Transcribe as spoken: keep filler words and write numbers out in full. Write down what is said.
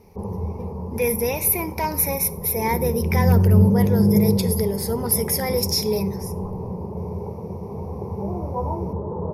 Desde ese entonces se ha dedicado a promover los derechos de los homosexuales chilenos.